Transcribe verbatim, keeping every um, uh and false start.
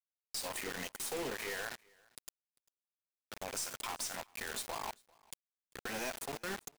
So if you were to make a folder here, notice that it pops in up here as well. Get rid of that folder,